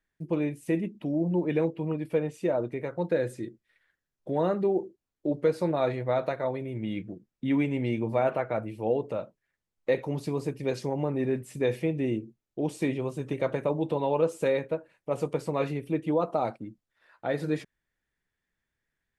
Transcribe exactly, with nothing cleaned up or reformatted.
o poder de ser de turno, ele é um turno diferenciado. O que que acontece? Quando o personagem vai atacar um inimigo e o inimigo vai atacar de volta, é como se você tivesse uma maneira de se defender. Ou seja, você tem que apertar o botão na hora certa para seu personagem refletir o ataque. Aí isso deixa